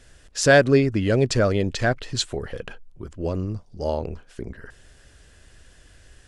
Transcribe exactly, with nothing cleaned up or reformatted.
Sadly, the young Italian tapped his forehead with one long finger.